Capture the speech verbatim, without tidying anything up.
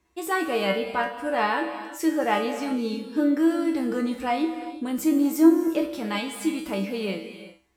बे जायगायारि पार्कफोरा सोहोरारि जिउनि होंगो दोंगोनिफ्राय मोनसे निजोम एरखेनाय सिबिथाइ होयो।